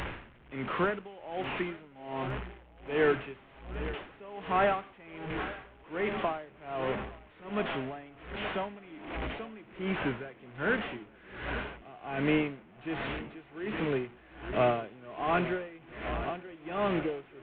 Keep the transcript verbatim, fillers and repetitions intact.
incredible all season long. They are just they are so high octane, great firepower, so much length, so many so many pieces that can hurt you. Uh, I mean, just just recently, uh, you know, Andre Andre Young goes for